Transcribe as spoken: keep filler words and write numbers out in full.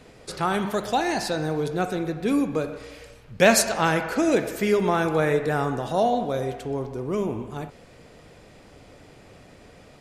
It's time for class, and there was nothing to do but best I could feel my way down the hallway toward the room. I